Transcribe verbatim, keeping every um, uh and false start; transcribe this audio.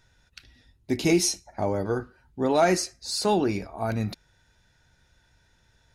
The case, however, relies solely on interpretation.